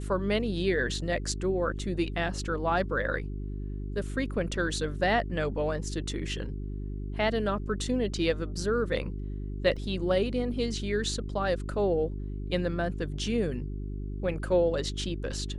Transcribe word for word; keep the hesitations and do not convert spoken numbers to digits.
for many years next door to the Astor Library. The frequenters of that noble institution had an opportunity of observing that he laid in his year's supply of coal in the month of June, when coal is cheapest.